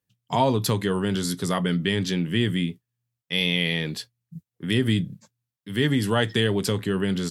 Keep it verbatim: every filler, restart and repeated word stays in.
all of Tokyo Revengers because I've been binging Vivy, and Vivy, Vivy's right there with Tokyo Revengers